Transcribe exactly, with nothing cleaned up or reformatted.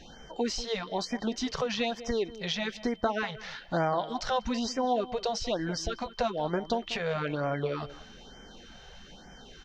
Haussier. Ensuite le titre G F T, G F T pareil, euh, entrée en position euh, potentielle le cinq octobre en même temps que euh, le, le